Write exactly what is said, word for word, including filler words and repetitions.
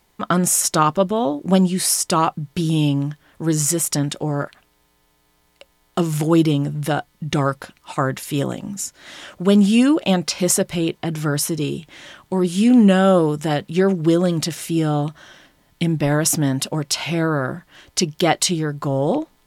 unstoppable when you stop being resistant or avoiding the dark, hard feelings. When you anticipate adversity, or you know that you're willing to feel embarrassment or terror to get to your goal,